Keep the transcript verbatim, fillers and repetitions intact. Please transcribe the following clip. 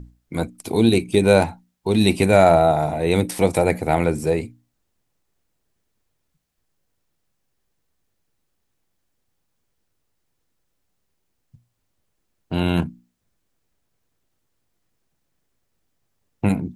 ما تقول لي كده، قول لي كده. ايام الطفوله بتاعتك كانت عامله ازاي؟ امم